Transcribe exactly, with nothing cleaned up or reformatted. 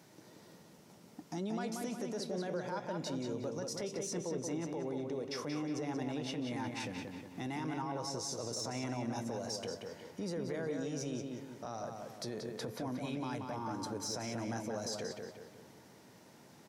And you might think that this will never happen to you, but let's take a simple example where you do a transamination reaction, an aminolysis of a cyanomethyl ester. These are very easy uh, to, to form amide bonds with cyanomethyl ester.